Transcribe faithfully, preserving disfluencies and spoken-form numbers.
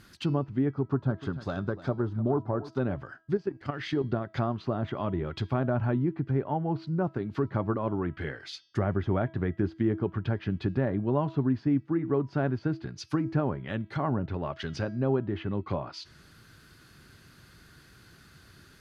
month vehicle protection plan that covers more parts than ever. Visit carshield.com slash audio to find out how you could pay almost nothing for covered auto repairs. Drivers who activate this vehicle protection today will also receive free roadside assistance, free towing, and car rental options at no additional cost.